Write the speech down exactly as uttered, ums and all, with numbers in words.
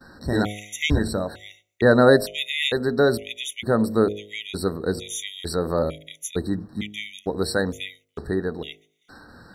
Can't yourself. Yeah, no, it's it, it does it becomes the as of as of uh like you, you do the same thing repeatedly.